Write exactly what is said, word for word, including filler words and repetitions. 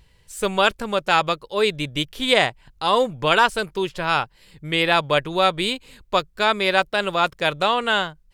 समर्थ मताबक होई दी दिक्खियै अऊं बड़ा संतुश्ट हा। मेरा बटुआ बी पक्का मेरा धन्नवाद करदा होना।